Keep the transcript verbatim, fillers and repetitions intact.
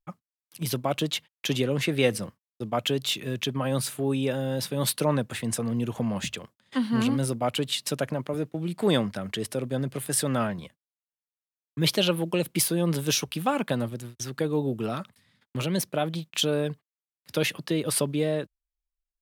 i zobaczyć, czy dzielą się wiedzą. Zobaczyć, czy mają swój, swoją stronę poświęconą nieruchomościom. Mhm. Możemy zobaczyć, co tak naprawdę publikują tam, czy jest to robione profesjonalnie. Myślę, że w ogóle wpisując w wyszukiwarkę, nawet w zwykłego Google'a, możemy sprawdzić, czy ktoś o tej osobie